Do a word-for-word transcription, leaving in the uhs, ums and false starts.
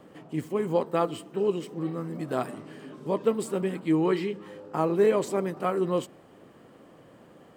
que foi votados todos por unanimidade. Votamos também aqui hoje a lei orçamentária do nosso